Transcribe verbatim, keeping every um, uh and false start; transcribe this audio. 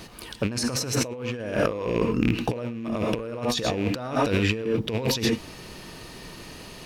Dneska se stalo, že kolem projela tři auta, takže u toho třetí